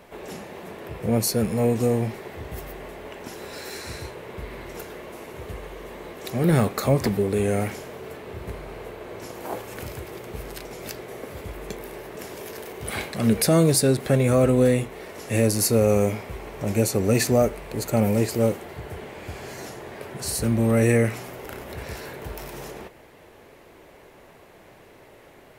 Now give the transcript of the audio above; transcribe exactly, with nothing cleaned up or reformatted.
One cent logo. I wonder how comfortable they are. On the tongue it says Penny Hardaway. It has this, uh, I guess a lace lock, this kind of lace lock. This symbol right here.